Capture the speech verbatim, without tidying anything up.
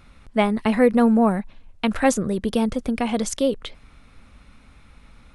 Then I heard no more, and presently began to think I had escaped.